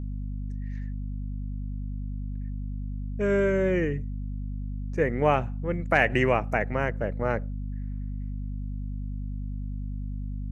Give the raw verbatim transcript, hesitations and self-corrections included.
เอ้ยเจ๋งว่ะมันแปลกดีว่ะแปลกมากแปลกมาก